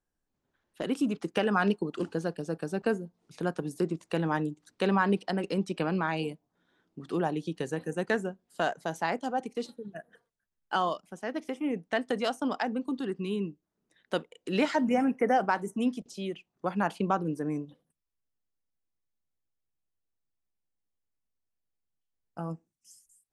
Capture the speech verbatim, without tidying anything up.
فقالت لي: "دي بتتكلم عنِّك وبتقول كذا، كذا، كذا، كذا." قُلت لها: "طَب إزاي دي بتتكلم عني؟" "دي بتتكلم عنِّك أنا أنتِ كمان معايا، وبتقول عليكِ كذا، كذا، كذا." ف فساعتها بقى تكتشف إن آه، فساعتها تكتشفي إن التالتة دي أصلًا وقعت بينكم أنتم الاتنين. طَب ليه حد يعمل كده بعد سنين كتير وإحنا عارفين بعض من زمان؟ آه.